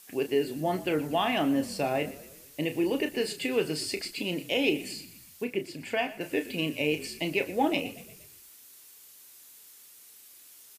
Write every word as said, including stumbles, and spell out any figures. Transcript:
with his one third y on this side. And if we look at this two as a sixteen eighths, we could subtract the fifteen eighths and get one eighth.